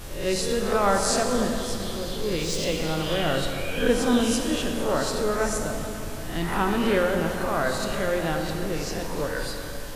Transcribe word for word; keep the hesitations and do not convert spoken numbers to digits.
They stood guard several minutes before the police, taken unawares, could summon sufficient force to arrest them and commandeer enough cars to carry them to police headquarters.